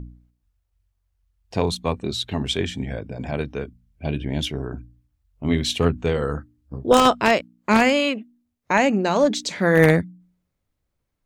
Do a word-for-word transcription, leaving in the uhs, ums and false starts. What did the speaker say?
Tell us about this conversation you had then. How did that, how did you answer her? I mean, we start there. Well, I, I, I acknowledged her